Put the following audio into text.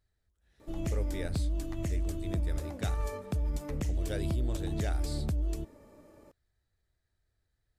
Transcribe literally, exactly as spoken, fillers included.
propias del continente americano. Como ya dijimos, el jazz